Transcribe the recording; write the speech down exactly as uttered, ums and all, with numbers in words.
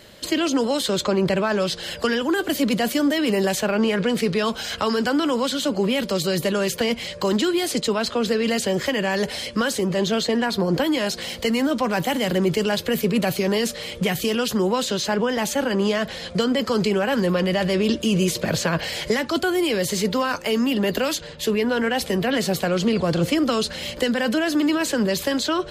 Cielos nubosos con intervalos, con alguna precipitación débil en la serranía al principio, aumentando nubosos o cubiertos desde el oeste, con lluvias y chubascos débiles en general, más intensos en las montañas, tendiendo por la tarde a remitir las precipitaciones y a cielos nubosos, salvo en la serranía, donde continuarán de manera débil y dispersa. La cota de nieve se sitúa en mil metros, subiendo en horas centrales hasta los mil cuatrocientos. Temperaturas mínimas en descenso,